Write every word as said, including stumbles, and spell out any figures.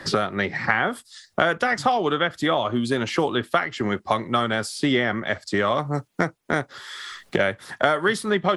Certainly have. Uh, Dax Harwood of F T R, who's in a short-lived faction with Punk known as C M F T R. Okay. Uh, recently posted